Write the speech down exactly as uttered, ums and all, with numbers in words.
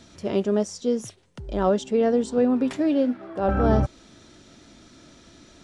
to angel messages, and always treat others the way you want to be treated. God bless.